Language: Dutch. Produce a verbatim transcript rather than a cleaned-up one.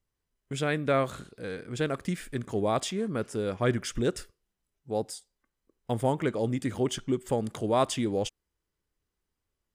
We zijn daar uh, we zijn actief in Kroatië met uh, Hajduk Split. Wat aanvankelijk al niet de grootste club van Kroatië was.